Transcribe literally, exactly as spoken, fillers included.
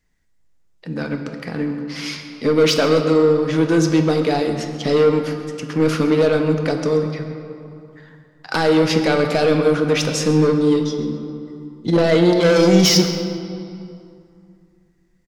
Da hora pra caramba. Eu gostava do Judas Be My Guide, que aí eu, tipo, minha família era muito católica. Aí eu ficava, caramba, o Judas tá sendo meu guia aqui. E aí é isso.